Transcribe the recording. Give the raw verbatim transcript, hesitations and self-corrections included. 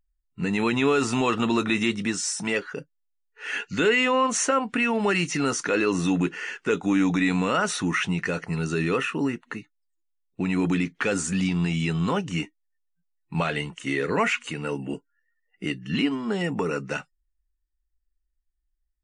На него невозможно было глядеть без смеха. Да и он сам преуморительно скалил зубы. Такую гримасу уж никак не назовешь улыбкой. У него были козлиные ноги, маленькие рожки на лбу и длинная борода.